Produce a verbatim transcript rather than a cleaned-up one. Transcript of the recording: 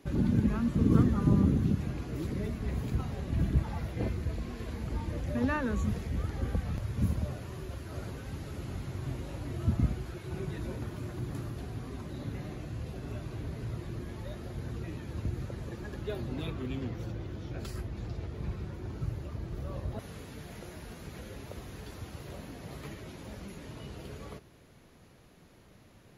Ben sultan hamamı. Helal olsun. Bunlar bölemiyoruz.